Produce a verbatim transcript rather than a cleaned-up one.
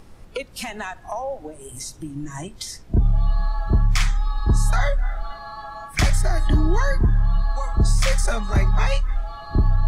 It cannot always be night. Sir, flex I do work. Work six of like Mike.